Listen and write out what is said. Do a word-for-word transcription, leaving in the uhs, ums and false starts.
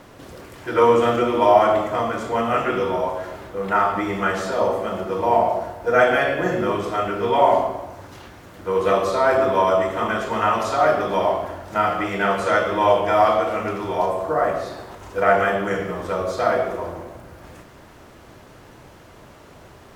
To those under the law I become as one under the law, though not being myself under the law, that I might win those under the law. To those outside the law I become as one outside the law, not being outside the law of God, but under the law of Christ, that I might win those outside the law.